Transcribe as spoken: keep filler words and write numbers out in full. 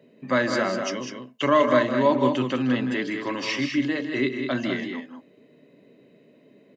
Paesaggio trova il luogo totalmente irriconoscibile e alieno.